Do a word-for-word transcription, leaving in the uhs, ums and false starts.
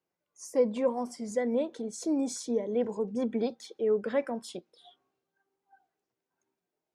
C'est durant ces années qu'il s'initie à l'hébreu biblique et au grec antique.